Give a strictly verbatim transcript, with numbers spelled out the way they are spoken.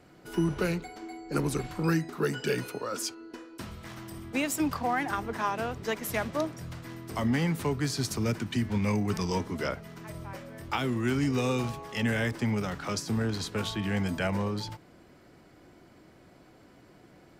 food bank, and it was a great, great day for us. We have some corn, avocado. Would you like a sample? Our main focus is to let the people know we're the local guy. I really love interacting with our customers, especially during the demos.